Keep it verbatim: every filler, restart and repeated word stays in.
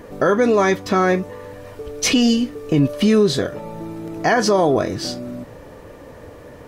Urban Lifetime Tea Infuser. As always,